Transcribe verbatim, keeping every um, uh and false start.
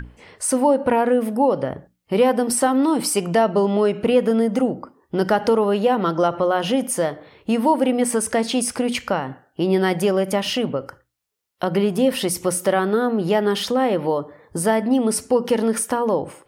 Свой прорыв года. Рядом со мной всегда был мой преданный друг, на которого я могла положиться и вовремя соскочить с крючка и не наделать ошибок. Оглядевшись по сторонам, я нашла его за одним из покерных столов.